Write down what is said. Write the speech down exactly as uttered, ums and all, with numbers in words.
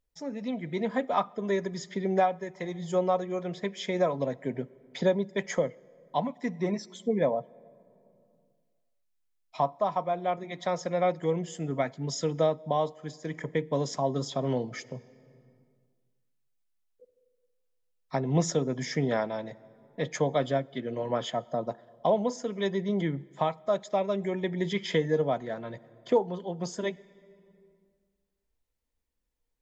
Aslında dediğim gibi benim hep aklımda ya da biz filmlerde, televizyonlarda gördüğümüz hep şeyler olarak görüyorum. Piramit ve çöl. Ama bir de deniz kısmı bile var. Hatta haberlerde geçen senelerde görmüşsündür belki. Mısır'da bazı turistleri köpek balığı saldırısı falan olmuştu. Hani Mısır'da düşün yani hani. E, çok acayip geliyor normal şartlarda. Ama Mısır bile dediğin gibi farklı açılardan görülebilecek şeyleri var yani hani. Ki o, Mı- o Mısır'a